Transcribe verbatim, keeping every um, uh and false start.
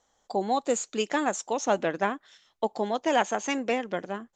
cómo te explican las cosas, ¿verdad? O cómo te las hacen ver, ¿verdad?